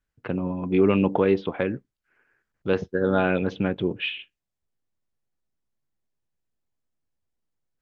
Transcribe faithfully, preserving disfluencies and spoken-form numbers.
كانوا بيقولوا انه كويس وحلو، بس ما ما سمعتوش.